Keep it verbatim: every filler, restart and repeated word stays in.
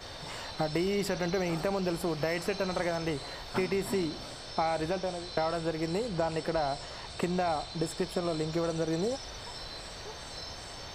D set అంటే మీకు ఇంతకుముందు తెలుసు డైట్ సెట్ అంటారు కదండి, టీటీసీ ఆ రిజల్ట్ అనేది రావడం జరిగింది. దాన్ని ఇక్కడ కింద డిస్క్రిప్షన్లో లింక్ ఇవ్వడం జరిగింది.